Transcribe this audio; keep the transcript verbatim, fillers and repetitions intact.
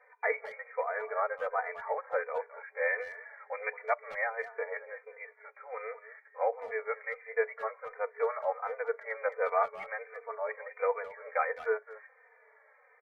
Eigentlich vor allem gerade dabei, einen Haushalt aufzustellen. Und mit knappen Mehrheitsverhältnissen dies zu tun, brauchen wir wirklich wieder die Konzentration auf andere Themen. Das erwarten die Menschen von euch. Und ich glaube, in diesem Geiste